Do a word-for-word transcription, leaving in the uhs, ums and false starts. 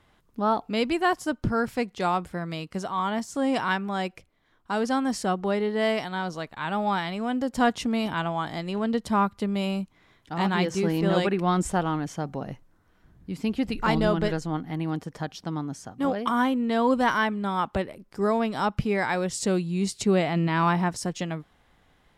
Well, maybe that's the perfect job for me. Because honestly, I'm like, I was on the subway today and I was like, I don't want anyone to touch me. I don't want anyone to talk to me. Obviously, and I do feel nobody like, wants that on a subway. You think you're the only I know, one who doesn't want anyone to touch them on the subway? No, I know that I'm not. But growing up here, I was so used to it. And now I have such an